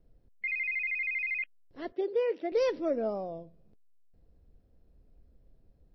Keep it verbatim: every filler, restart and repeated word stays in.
Atender el teléfono.